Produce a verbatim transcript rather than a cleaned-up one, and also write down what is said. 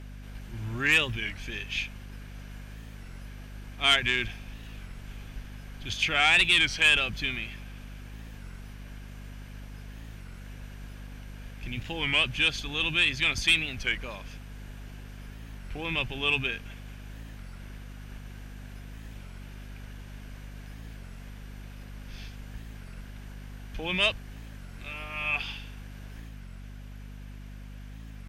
Real big fish. Alright, dude. Just try to get his head up to me. Can you pull him up just a little bit? He's going to see me and take off. Pull him up a little bit. Pull him up.